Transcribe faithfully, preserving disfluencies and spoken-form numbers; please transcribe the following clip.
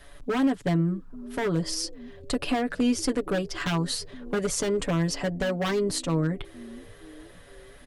One of them, Pholus, took Heracles to the great house where the centaurs had their wine stored.